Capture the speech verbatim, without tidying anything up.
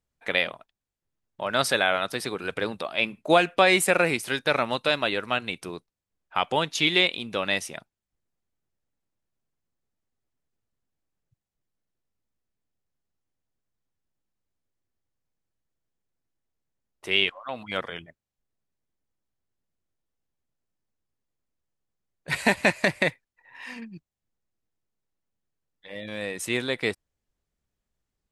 creo. O no sé, la verdad, no estoy seguro. Le pregunto, ¿en cuál país se registró el terremoto de mayor magnitud? Japón, Chile, Indonesia. Sí, bueno, muy horrible. Déjeme decirle que